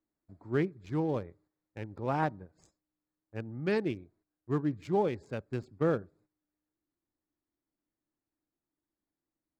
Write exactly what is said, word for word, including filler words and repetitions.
great joy and gladness, and many will rejoice at this birth.